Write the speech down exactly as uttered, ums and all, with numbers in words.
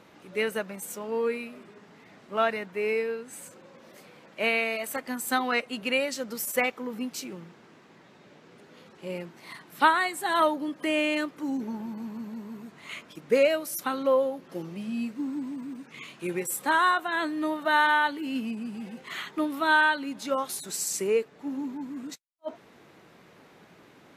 Que Deus abençoe. Glória a Deus. É, essa canção é Igreja do Século vinte e um. É, faz algum tempo que Deus falou comigo. Eu estava no vale, no vale de ossos secos.